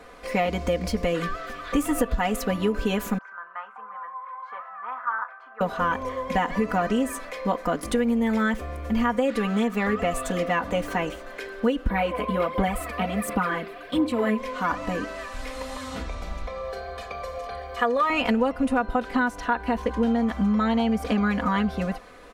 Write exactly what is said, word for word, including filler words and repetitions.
created them to be. This is a place where you'll hear from some amazing women share from their heart to your heart about who God is, what God's doing in their life, and how they're doing their very best to live out their faith. We pray that you are blessed and inspired. Enjoy Heartbeat. Hello and welcome to our podcast, Heart Catholic Women. My name is Emma and I'm here with